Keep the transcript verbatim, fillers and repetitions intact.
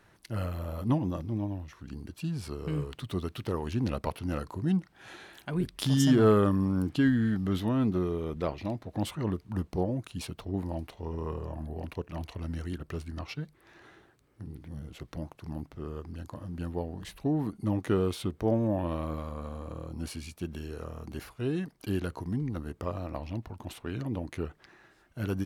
Euh, non, non, non, non, je vous dis une bêtise. Euh, mmh. tout, tout à l'origine, elle appartenait à la commune, ah oui, qui, euh, qui a eu besoin de, d'argent pour construire le, le pont qui se trouve entre, en gros, entre, entre la mairie et la place du marché. Ce pont que tout le monde peut bien, bien voir où il se trouve. Donc euh, ce pont euh, nécessitait des, euh, des frais et la commune n'avait pas l'argent pour le construire. Donc euh, elle a